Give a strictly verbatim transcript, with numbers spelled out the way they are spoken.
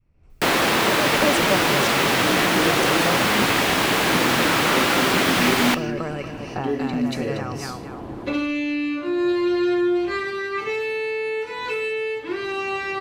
Or, or like uh, uh, turn it down.